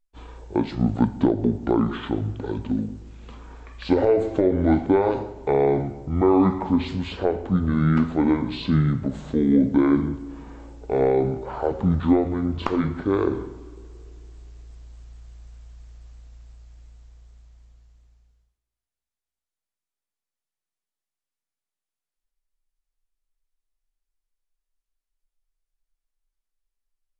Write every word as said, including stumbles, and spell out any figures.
as with a double bass drum pedal. So have fun with that. Um, Merry Christmas, Happy New Year if I don't see you before then. Um, happy drumming, take care.